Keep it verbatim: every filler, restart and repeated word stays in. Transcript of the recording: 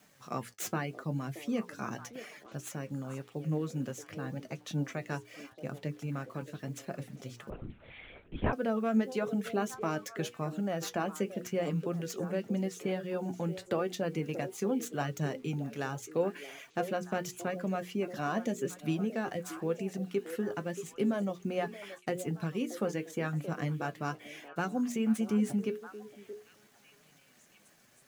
auf zwei Komma vier Grad. Das zeigen neue Prognosen des Climate Action Tracker, die auf der Klimakonferenz veröffentlicht wurden. Ich habe darüber mit Jochen Flassbart gesprochen. Er ist Staatssekretär im Bundesumweltministerium und deutscher Delegationsleiter in Glasgow. Herr Flassbart, zwei Komma vier Grad, das ist weniger als vor diesem Gipfel, aber es ist immer noch mehr, als in Paris vor sechs Jahren vereinbart war. Warum sehen Sie diesen Gipfel?